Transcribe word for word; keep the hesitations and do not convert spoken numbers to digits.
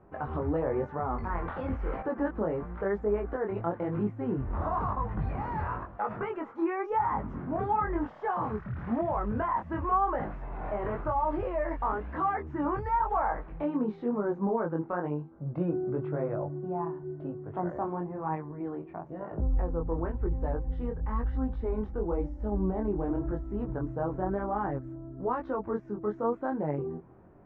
A hilarious rom. I'm into it. The Good Place, Thursday, eight thirty on N B C. Oh, yeah! Our biggest year yet! More new shows, more massive moments. And it's all here on Cartoon Network. Amy Schumer is more than funny. Deep betrayal. Yeah. Deep betrayal. From someone who I really trusted. Yeah. As Oprah Winfrey says, she has actually changed the way so many women perceive themselves and their lives. Watch Oprah's Super Soul Sunday.